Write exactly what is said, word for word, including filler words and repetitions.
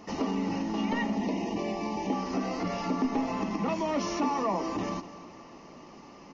No more sorrow.